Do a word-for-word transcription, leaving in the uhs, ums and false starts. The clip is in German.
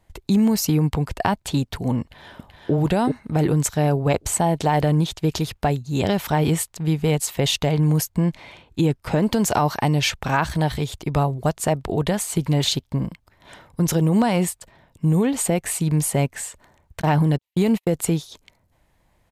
immuseum punkt a t tun. Oder, weil unsere Website leider nicht wirklich barrierefrei ist, wie wir jetzt feststellen mussten, ihr könnt uns auch eine Sprachnachricht über WhatsApp oder Signal schicken. Unsere Nummer ist null sechs sieben sechs drei vier vier